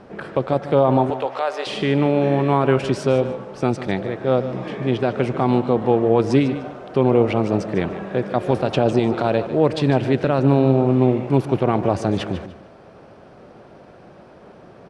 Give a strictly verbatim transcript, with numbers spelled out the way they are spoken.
Păcat că am avut ocazie și nu, nu am reușit să, să înscriem. Cred că nici dacă jucam încă o zi, tot nu reușeam să înscriem. Cred că a fost acea zi în care oricine ar fi tras, nu, nu, nu scuturam plasa nicicum.